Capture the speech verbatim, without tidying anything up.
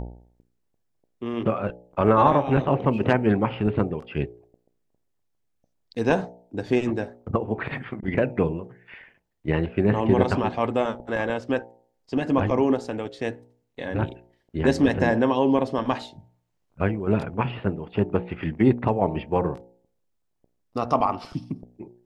امم. لا انا اعرف ناس اه اصلا بتعمل المحشي ده سندوتشات. ايه ده ده فين ده؟ بجد والله. يعني في ناس انا اول كده مره اسمع تاخد. الحوار ده. انا يعني انا سمعت سمعت ايوه. مكرونه سندوتشات لا يعني. ده يعني سمعتها، مثلا. انما اول مره اسمع محشي. ايوه لا محشي سندوتشات بس في البيت طبعا مش بره. لا طبعا.